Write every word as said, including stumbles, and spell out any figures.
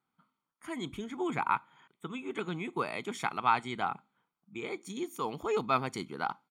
看你平时不傻，怎么遇着个女鬼就傻了吧唧的？别急，总会有办法解决的。